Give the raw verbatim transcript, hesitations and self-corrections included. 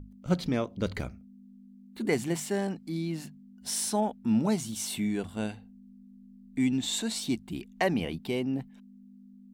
hotmail dot com. Today's lesson is sans moisissure. Une société américaine